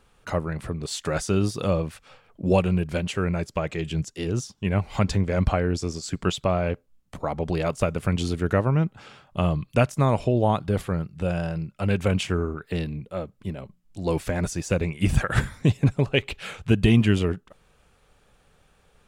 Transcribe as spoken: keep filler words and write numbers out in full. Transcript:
recovering from the stresses of what an adventure in Night's Black Agents is, you know, hunting vampires as a super spy, probably outside the fringes of your government. Um, that's not a whole lot different than an adventure in a, you know, low fantasy setting either. You know, like the dangers are